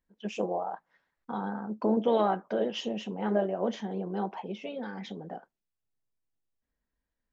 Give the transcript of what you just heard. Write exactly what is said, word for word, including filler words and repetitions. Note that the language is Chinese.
就是我，呃，工作的是什么样的流程，有没有培训啊什么的。